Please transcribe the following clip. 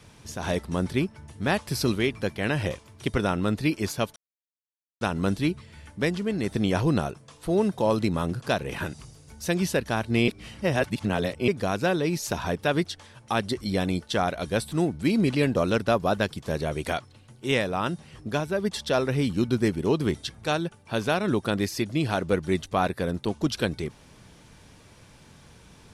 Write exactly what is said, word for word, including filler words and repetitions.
सहायक मंत्री मैट थिसलवेट ਦਾ ਕਹਿਣਾ ਹੈ ਕਿ ਪ੍ਰਧਾਨ ਮੰਤਰੀ ਇਸ ਹਫ਼ਤੇ ਪ੍ਰਧਾਨ ਮੰਤਰੀ ਬੈਂਜਾਮਿਨ ਨੇਤਨਯਾਹੂ ਨਾਲ ਫੋਨ ਕਾਲ ਦੀ ਮੰਗ ਕਰ ਰਹੇ ਹਨ। ਸੰਘੀ ਸਰਕਾਰ ਨੇ ਇਹ ਨਾਲ ਇਹ ਗਾਜ਼ਾ ਲਈ ਸਹਾਇਤਾ ਵਿੱਚ ਅੱਜ ਯਾਨੀ ਚਾਰ ਅਗਸਤ ਨੂੰ ਵੀਹ ਮਿਲੀਅਨ ਡਾਲਰ ਦਾ ਵਾਅਦਾ ਕੀਤਾ ਜਾਵੇਗਾ। ਇਹ ਐਲਾਨ ਗਾਜ਼ਾ ਵਿੱਚ ਚੱਲ ਰਹੇ ਯੁੱਧ ਦੇ ਵਿਰੋਧ ਵਿੱਚ ਕੱਲ ਹਜ਼ਾਰਾਂ ਲੋਕਾਂ ਦੇ ਸਿਡਨੀ ਹਾਰਬਰ ਬ੍ਰਿਜ ਪਾਰ ਕਰਨ ਤੋਂ ਕੁਝ ਘੰਟੇ